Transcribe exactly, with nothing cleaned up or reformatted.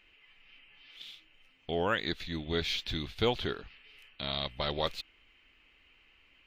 Or if you wish to filter uh, by what's